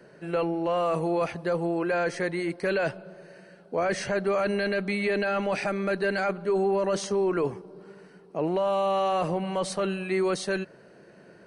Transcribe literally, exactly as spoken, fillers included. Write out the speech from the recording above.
إلا الله وحده لا شريك له، وأشهد أن نبينا محمدًا عبده ورسوله. اللهم صل وسلم